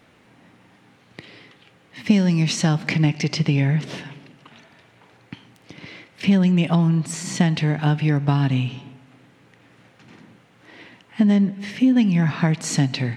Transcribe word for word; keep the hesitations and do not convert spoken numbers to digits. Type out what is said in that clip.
Feeling yourself connected to the earth. Feeling the own center of your body. And then feeling your heart center